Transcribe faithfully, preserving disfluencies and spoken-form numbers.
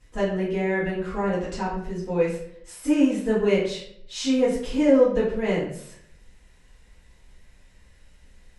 Suddenly Garabin cried at the top of his voice, "Seize the witch! She has killed the prince!"